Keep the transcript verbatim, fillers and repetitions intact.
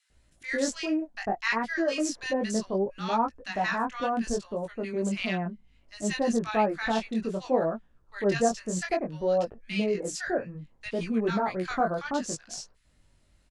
Fiercely but accurately sped missile knocked the half-drawn pistol from Newman's hand and sent his body crashing to the floor, where Justin's second bullet made it certain that he would not recover consciousness.